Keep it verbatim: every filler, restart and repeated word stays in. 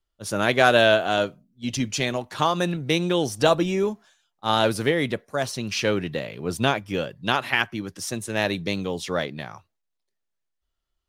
Listen, I got a, a YouTube channel, Common Bengals W. Uh, it was a very depressing show today. It was not good. Not happy with the Cincinnati Bengals right now.